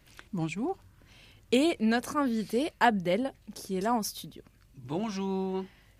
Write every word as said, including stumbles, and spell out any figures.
Bonjour. Et notre invité Abdel, qui est là en studio. Bonjour.